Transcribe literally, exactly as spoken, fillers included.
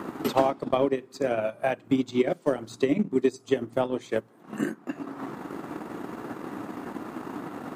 talk about it uh, at B G F, where I'm staying, Buddhist Gem Fellowship.